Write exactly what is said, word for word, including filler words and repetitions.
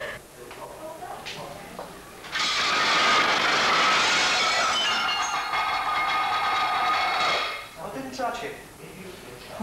I didn't touch it.